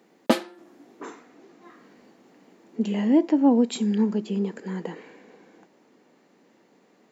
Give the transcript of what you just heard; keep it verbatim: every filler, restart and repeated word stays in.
для этого очень много денег надо